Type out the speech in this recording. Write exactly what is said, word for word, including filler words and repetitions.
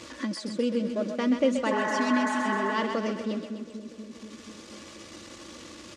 han sufrido importantes variaciones a lo largo del tiempo.